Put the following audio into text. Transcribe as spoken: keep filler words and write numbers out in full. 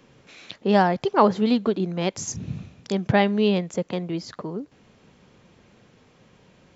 Yeah, I think I was really good in maths in primary and secondary school.